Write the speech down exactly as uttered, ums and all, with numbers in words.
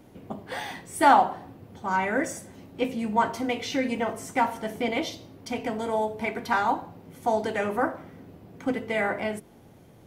So, pliers, if you want to make sure you don't scuff the finish, take a little paper towel, fold it over, put it there as